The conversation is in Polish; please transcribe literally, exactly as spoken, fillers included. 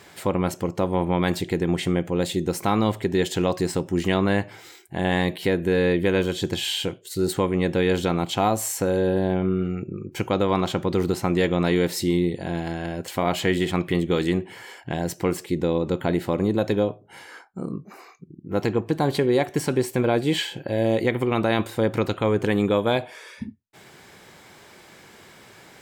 formę sportową w momencie, kiedy musimy polecieć do Stanów, kiedy jeszcze lot jest opóźniony, kiedy wiele rzeczy też w cudzysłowie nie dojeżdża na czas. Przykładowo nasza podróż do San Diego na U F C trwała sześćdziesiąt pięć godzin z Polski do, do Kalifornii, dlatego dlatego pytam Ciebie, jak Ty sobie z tym radzisz? Jak wyglądają Twoje protokoły treningowe?